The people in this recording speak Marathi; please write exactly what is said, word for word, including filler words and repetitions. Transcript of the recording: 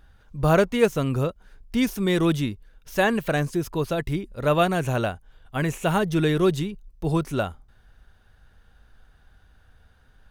भारतीय संघ तीस मे रोजी सॅन फ्रान्सिस्कोसाठी रवाना झाला आणि सहा जुलै रोजी पोहोचला.